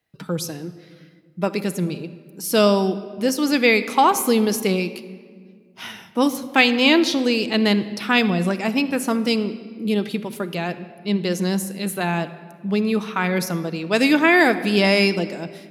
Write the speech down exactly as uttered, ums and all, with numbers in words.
person, but because of me. So this was a very costly mistake, both financially and then time-wise. Like, I think that's something, you know, people forget in business is that when you hire somebody, whether you hire a V A, like a